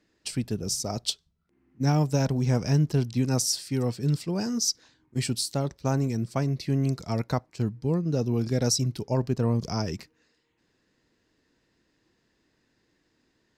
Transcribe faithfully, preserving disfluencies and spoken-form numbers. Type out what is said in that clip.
treated as such. Now that we have entered Yuna's sphere of influence, we should start planning and fine-tuning our capture burn that will get us into orbit around Ike.